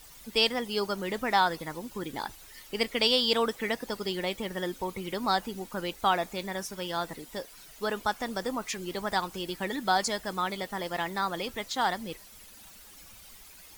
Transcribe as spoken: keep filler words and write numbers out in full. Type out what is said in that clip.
தேர்தல் வியூகம் ஈடுபடாது எனவும் கூறினார். இதற்கிடையே ஈரோடு கிழக்கு தொகுதி இடைத்தேர்தலில் போட்டியிடும் அதிமுக வேட்பாளர் தென்னரசுவை ஆதரித்து வரும் பத்தொன்பது மற்றும் இருபதாம் தேதிகளில் பாஜக மாநில தலைவர் அண்ணாமலை பிரச்சாரம் மேற்கொண்டார்.